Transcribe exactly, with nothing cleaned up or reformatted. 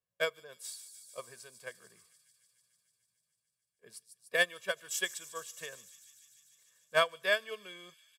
evidence of his integrity. It's Daniel chapter six and verse ten. Now when Daniel knew